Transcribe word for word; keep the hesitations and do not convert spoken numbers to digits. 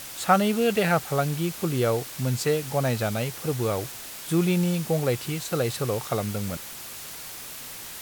सानैबो देहा फालांगि खुलियाव मोनसे गनायजानाय फोर्बोआव जुलिनि गंग्लायथि सोलाय-सोल' खालामदोंमोन।